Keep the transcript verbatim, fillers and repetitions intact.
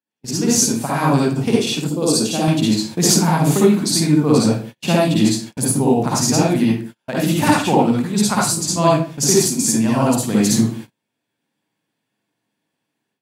is listen for how the pitch of the buzzer changes. Listen for how the frequency of the buzzer changes as the ball passes over you. Uh, if you catch one of them, can you just pass them to my assistants in the aisles, please?